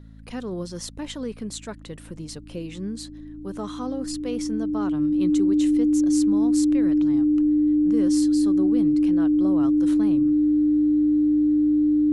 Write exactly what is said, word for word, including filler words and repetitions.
kettle was especially constructed for these occasions, with a hollow space in the bottom into which fits a small spirit lamp, this so the wind cannot blow out the flame.